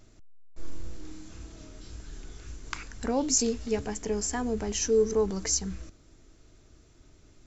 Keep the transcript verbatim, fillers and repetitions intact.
robzi я построил самую большую в роблоксе